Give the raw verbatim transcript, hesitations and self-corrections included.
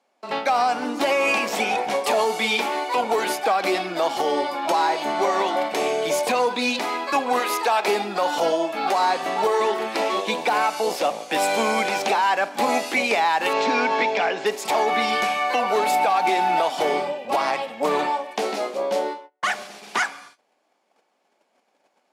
Gone lazy, Toby, the worst dog in the whole wide world. He's Toby, the worst dog in the whole wide world. He gobbles up his food, he's got a poopy attitude, because it's Toby, the worst dog in the whole wide world.